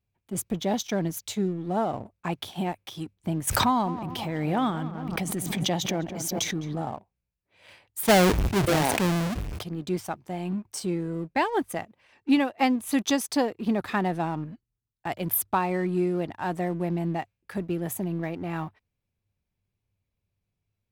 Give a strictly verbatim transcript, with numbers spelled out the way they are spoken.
This progesterone is too low. I can't keep things calm and carry on because this progesterone is too low. So you're asking, can you do something to balance it? You know, and so just to, you know, kind of um, uh, inspire you and other women that could be listening right now,